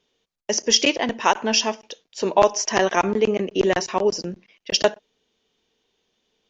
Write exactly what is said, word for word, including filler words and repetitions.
Es besteht eine Partnerschaft zum Ortsteil Ramlingen-Ehlershausen der Stadt